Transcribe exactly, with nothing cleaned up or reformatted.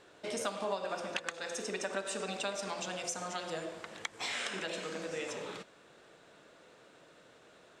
Jakie są powody właśnie tego, że chcecie być akurat przewodniczącym, a może nie w samorządzie? I dlaczego kandydujecie?